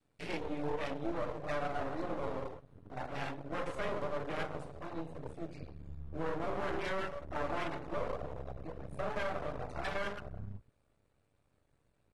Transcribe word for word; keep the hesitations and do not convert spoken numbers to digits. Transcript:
you and you are, are, are real, uh, and we're excited about our Jackals planning for the future. We're nowhere near our line of growth. If we found out about the timer,